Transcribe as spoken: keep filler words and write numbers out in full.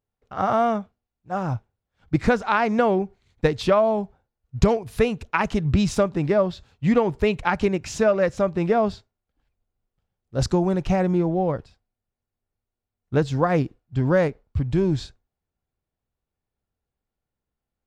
Uh, nah. Because I know that y'all don't think I could be something else. You don't think I can excel at something else. Let's go win Academy Awards. Let's write, direct, produce.